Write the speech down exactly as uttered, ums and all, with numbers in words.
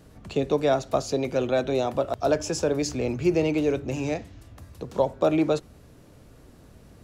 खेतों के आसपास से निकल रहा है तो यहाँ पर अलग से सर्विस लेन भी देने की ज़रूरत नहीं है। तो प्रॉपरली बस